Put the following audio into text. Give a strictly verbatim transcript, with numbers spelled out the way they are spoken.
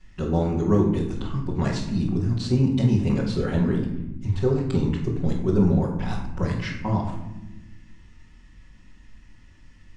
along the road at the top of my speed without seeing anything of Sir Henry until I came to the point where the moor path branched off.